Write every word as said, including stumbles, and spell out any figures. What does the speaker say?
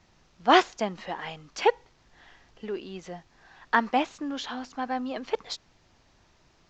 Was denn für einen Tipp? Luise: Am besten du schaust mal bei mir im Fitnessstudio.